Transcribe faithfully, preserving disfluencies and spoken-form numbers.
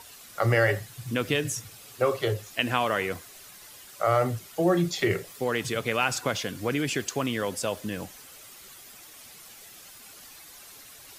I'm married. No kids? No kids. And how old are you? I'm forty-two. forty-two. Okay, last question. What do you wish your twenty-year-old self knew?